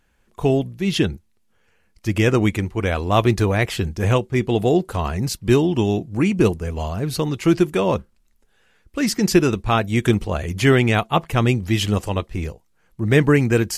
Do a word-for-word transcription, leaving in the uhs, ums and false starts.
called Vision. Together we can put our love into action to help people of all kinds build or rebuild their lives on the truth of God. Please consider the part you can play during our upcoming Vision-a-thon appeal, remembering that it's